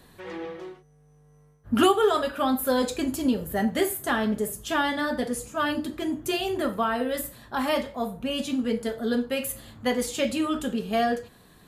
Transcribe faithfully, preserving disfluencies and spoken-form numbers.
Global Omicron surge continues, and this time it is China that is trying to contain the virus ahead of Beijing Winter Olympics that is scheduled to be held